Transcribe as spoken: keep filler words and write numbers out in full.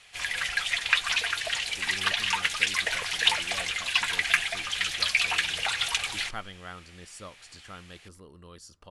He's padding around in his socks to try and make as little noise as possible.